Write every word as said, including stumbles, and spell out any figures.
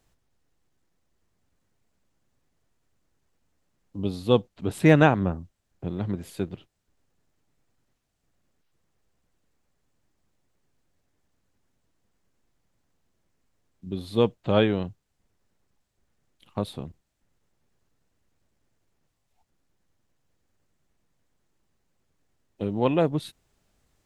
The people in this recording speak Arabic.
بالظبط، بس هي ناعمة لحمة الصدر. بالظبط، ايوه. حصل. والله بص،